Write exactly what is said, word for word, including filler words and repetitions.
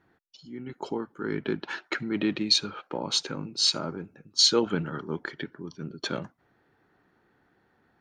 The unincorporated communities of Bosstown, Sabin, and Sylvan are located within the town.